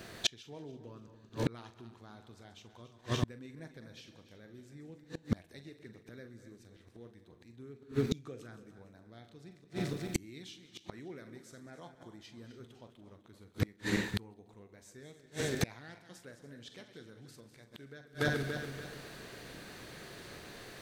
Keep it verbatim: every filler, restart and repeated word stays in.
És valóban látunk változásokat, de még ne temessük a televíziót, mert egyébként a televízióhoz fordított idő igazándiból nem változik, és ha jól emlékszem, már akkor is ilyen öt-hat óra közötti dolgokról beszélt, tehát azt lehet mondani, hogy kétezer-huszonkettőben